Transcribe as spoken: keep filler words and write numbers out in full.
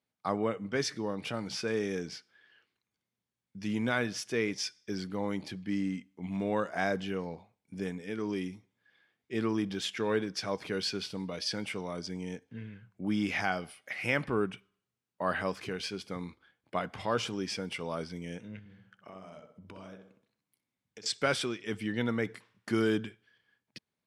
I what basically what I'm trying to say is the United States is going to be more agile than Italy. Italy destroyed its healthcare system by centralizing it. Mm. We have hampered our healthcare system by partially centralizing it. Mm-hmm. Uh, but especially if you're going to make good